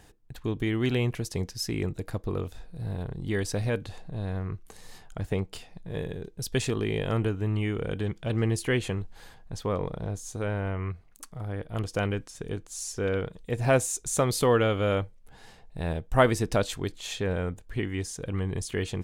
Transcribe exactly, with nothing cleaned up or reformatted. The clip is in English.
it will be really interesting to see in the couple of uh, years ahead. Um, I think, uh, especially under the new ad- administration, as well as um, I understand it, it's uh, it has some sort of a, a privacy touch which uh, the previous administration